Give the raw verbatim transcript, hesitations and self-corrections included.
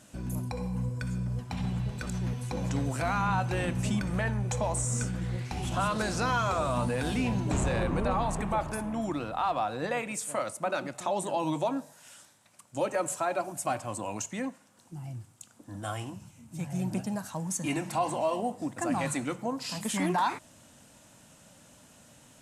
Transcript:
Dorade, Pimentos, Parmesan, Linse mit der hausgemachten Nudel. Aber Ladies first. Madame, ihr habt tausend Euro gewonnen. Wollt ihr am Freitag um zweitausend Euro spielen? Nein. Nein? Wir Nein. gehen bitte nach Hause. Ihr nehmt tausend Euro? Gut, dann genau. sage ich herzlichen Glückwunsch. Dankeschön.